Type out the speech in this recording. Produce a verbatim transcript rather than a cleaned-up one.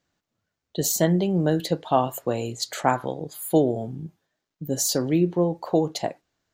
Descending motor pathways travel form the cerebral cortex.